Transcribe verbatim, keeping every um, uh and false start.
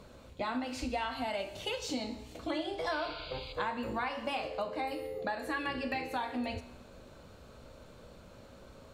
Y'all make sure y'all have that kitchen cleaned up. I'll be right back, okay? By the time I get back so I can make